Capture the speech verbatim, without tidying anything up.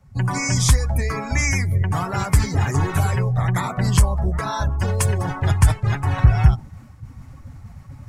J'étais libre dans la vie, aïe aïe, caca pigeon pour gâteau.